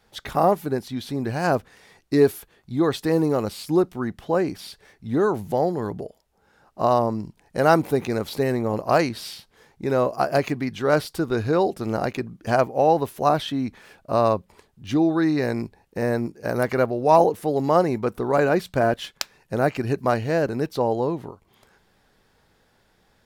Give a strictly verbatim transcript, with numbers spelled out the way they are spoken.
confidence you seem to have, if you're standing on a slippery place, you're vulnerable. Um, and I'm thinking of standing on ice. You know, I, I could be dressed to the hilt, and I could have all the flashy uh, jewelry, and and and I could have a wallet full of money, but the right ice patch, and I could hit my head, and it's all over.